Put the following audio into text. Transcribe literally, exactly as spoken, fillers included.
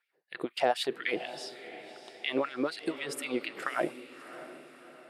liquid cache separators, and one of the most obvious things you can try